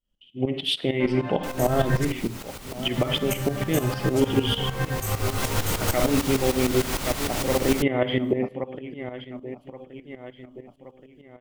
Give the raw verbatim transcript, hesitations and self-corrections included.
Muitos cães importados, enfim, de bastante confiança. Outros acabam desenvolvendo a própria linhagem dentro, a própria linhagem dentro, a própria linhagem dentro, a própria linhagem.